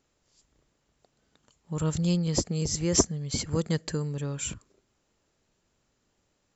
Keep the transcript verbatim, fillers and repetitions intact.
уравнение с неизвестными сегодня ты умрешь